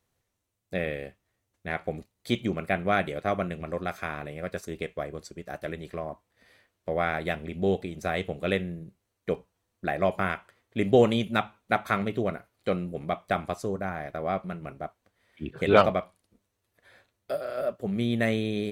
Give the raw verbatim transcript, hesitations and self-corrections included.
เออนะครับผมคิดอยู่เหมือนกันว่าเดี๋ยวถ้าวันหนึ่งมันลดราคาอะไรเงี้ยก็จะซื้อเก็บไว้บนสวิตช์อาจจะเล่นอีกรอบเพราะว่าอย่าง Limbo กับ Inside ผมก็เล่นจบหลายรอบมาก Limbo นี่นับนับครั้งไม่ถ้วนอ่ะจนผมแบบจำพัซโซได้แต่ว่ามันเหมือนแบบเห็นแล้วก็แบบเออผมมีใน